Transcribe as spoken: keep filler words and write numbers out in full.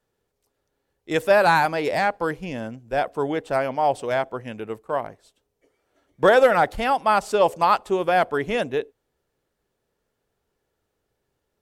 if that I may apprehend that for which I am also apprehended of Christ. Brethren, I count myself not to have apprehended,